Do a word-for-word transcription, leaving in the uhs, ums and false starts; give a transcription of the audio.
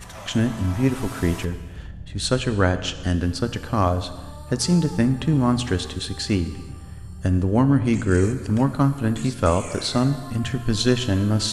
Passionate and beautiful creature, to such a wretch and in such a cause, had seemed a thing too monstrous to succeed, and the warmer he grew, the more confident he felt that some interposition must